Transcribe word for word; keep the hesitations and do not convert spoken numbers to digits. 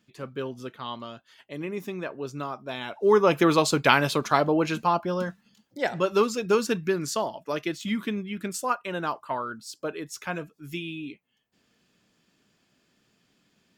to build Zacama, and anything that was not that, or like there was also Dinosaur Tribal, which is popular. Yeah, but those those had been solved. Like it's you can you can slot in and out cards, but it's kind of the